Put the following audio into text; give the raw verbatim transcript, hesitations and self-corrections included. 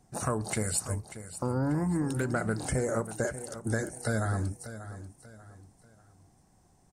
protesting. Mm-hmm. They about to tear up that that that um.